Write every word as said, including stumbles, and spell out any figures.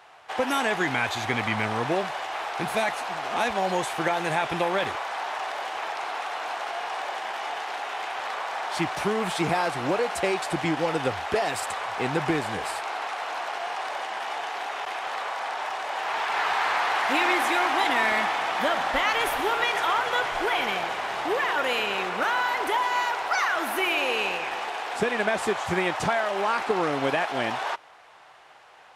But not every match is going to be memorable. In fact, I've almost forgotten it happened already. She proves she has what it takes to be one of the best in the business. Here is your winner, the baddest woman on the planet, Rowdy Ronda Rousey. Sending a message to the entire locker room with that win.